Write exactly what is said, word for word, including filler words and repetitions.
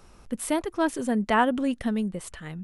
But Santa Claus is undoubtedly coming this time.